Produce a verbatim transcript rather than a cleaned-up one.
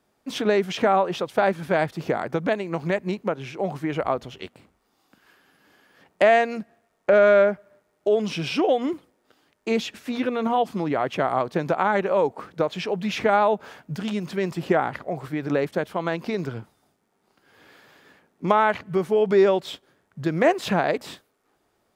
mensenlevensschaal is dat vijfenvijftig jaar. Dat ben ik nog net niet, maar dat is ongeveer zo oud als ik. En uh, onze zon is vier komma vijf miljard jaar oud en de aarde ook. Dat is op die schaal drieëntwintig jaar, ongeveer de leeftijd van mijn kinderen. Maar bijvoorbeeld de mensheid